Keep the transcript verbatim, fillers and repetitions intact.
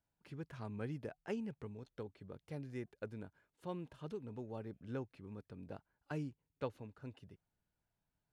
ꯍꯧꯈꯤꯕ ꯊꯥ ꯃꯔꯤꯗ ꯑꯩꯅ ꯄ꯭ꯔꯃꯣꯠ ꯇꯧꯈꯤꯕ ꯀꯦꯟꯗꯤꯗꯦꯠ ꯑꯗꯨꯅ ꯐꯝ ꯊꯥꯗꯣꯛꯅꯕ ꯋꯥꯔꯦꯞ ꯂꯧꯈꯤꯕ ꯃꯇꯝꯗ ꯑꯩ ꯇꯧꯐꯝ ꯈꯪꯈꯤꯗꯦ꯫